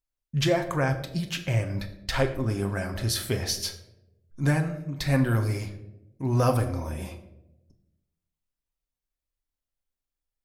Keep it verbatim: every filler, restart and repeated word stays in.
Jack wrapped each end tightly around his fists, then tenderly, lovingly.